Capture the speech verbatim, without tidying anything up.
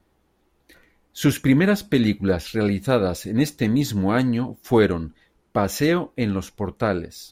Sus primeras películas realizadas en este mismo año fueron "Paseo en los portales.